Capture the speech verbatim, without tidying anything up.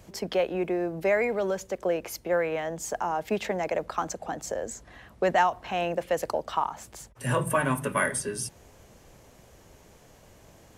to get you to very realistically experience uh, future negative consequences without paying the physical costs. To help fight off the viruses,